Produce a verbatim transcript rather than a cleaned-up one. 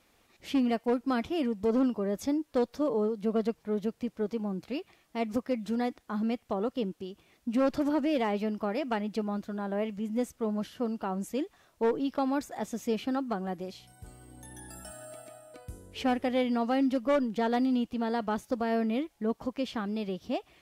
Singra court মাঠে এর উদ্বোধন করেছেন তথ্য ও যোগাযোগ প্রযুক্তি প্রতিমন্ত্রী অ্যাডভোকেট জুনায়েদ আহমেদ পলক এমপি। যৌথভাবে এর আয়োজন করে বাণিজ্য মন্ত্রণালয়ের business promotion council O e commerce association of Bangladesh. সরকারের নবায়নযোগ্য জ্বালানি নীতিমালা বাস্তবায়নের লক্ষ্যকে সামনে রেখে